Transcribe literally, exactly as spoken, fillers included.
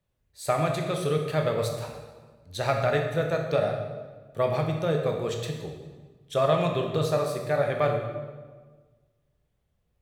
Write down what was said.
ସାମାଜିକ ସୁରକ୍ଷା ବ୍ୟବସ୍ଥା, ଯାହା ଦାରିଦ୍ର୍ୟତା ଦ୍ୱାରା ପ୍ରଭାବିତ ଏକ ଗୋଷ୍ଠୀକୁ ଚରମ ଦୁର୍ଦ୍ଦଶାର ଶିକାର ହେବାରୁ